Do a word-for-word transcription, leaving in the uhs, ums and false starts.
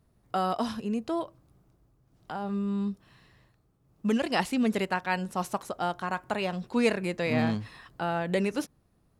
uh, oh ini tuh um, bener nggak sih menceritakan sosok uh, karakter yang queer gitu ya. hmm. uh, dan itu